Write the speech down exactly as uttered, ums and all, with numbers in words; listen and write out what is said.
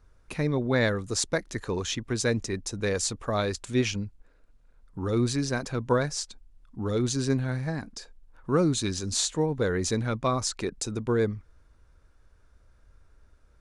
became aware of the spectacle she presented to their surprised vision. Roses at her breast, roses in her hat, roses and strawberries in her basket to the brim.